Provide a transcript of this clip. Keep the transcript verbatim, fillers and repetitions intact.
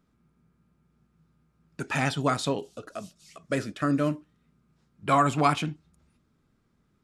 the pastor who I so uh, basically turned on, daughter's watching.